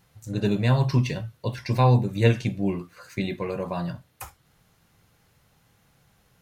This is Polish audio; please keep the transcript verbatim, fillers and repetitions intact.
Gdyby miało czucie, odczuwałoby wielki ból w chwili polerowania.